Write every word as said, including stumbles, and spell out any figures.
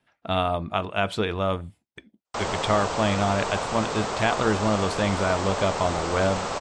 Um, I absolutely love the guitar playing on it. It's one, Tatler is one of those things I look up on the web